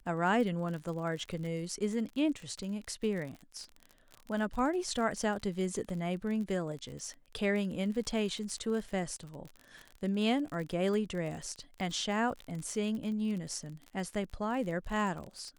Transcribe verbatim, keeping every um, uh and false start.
A ride in one of the large canoes is an interesting experience. When a party starts out to visit the neighboring villages, carrying invitations to a festival, the men are gaily dressed and shout and sing in unison as they ply their paddles.